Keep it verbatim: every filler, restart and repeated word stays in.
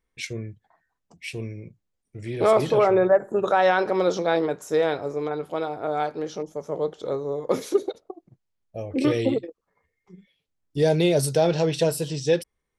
schon, schon wie das ja, geht. So, in den letzten drei Jahren kann man das schon gar nicht mehr zählen. Also meine Freunde äh, halten mich schon für verrückt. Also. Okay. Ja, nee, also damit habe ich tatsächlich selbst